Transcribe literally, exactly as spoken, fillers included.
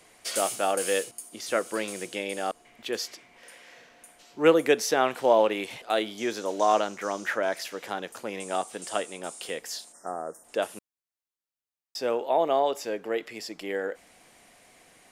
stuff out of it. You start bringing the gain up. Just really good sound quality. I use it a lot on drum tracks for kind of cleaning up and tightening up kicks. Uh, definitely. So all in all, it's a great piece of gear.